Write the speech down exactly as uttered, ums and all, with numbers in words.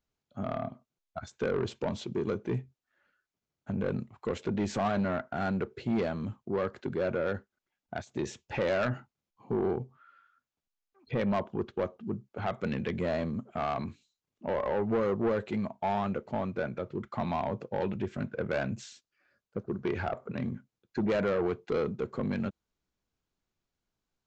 uh, as their responsibility. And then, of course, the designer and the P M work together as this pair who came up with what would happen in the game, um, or, or were working on the content that would come out, all the different events that would be happening together with the, the community.